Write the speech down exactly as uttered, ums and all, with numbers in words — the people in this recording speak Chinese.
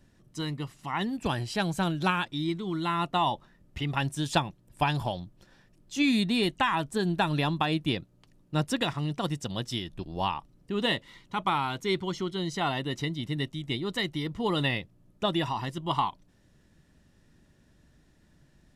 整个反转向上拉，一路拉到平盘之上翻红，剧烈大震荡两百点。那这个行情到底怎么解读啊？对不对？它把这一波修正下来的前几天的低点又再跌破了呢，到底好还是不好？